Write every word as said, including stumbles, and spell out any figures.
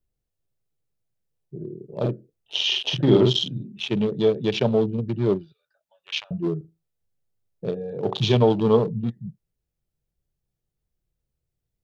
Eee, ç çıkıyoruz. Şimdi ya yaşam olduğunu biliyoruz zaten. Yaşam diyorum. Eee, oksijen olduğunu bi